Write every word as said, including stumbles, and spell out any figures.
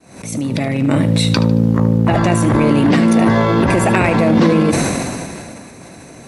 Me very much. That doesn't really matter because I don't really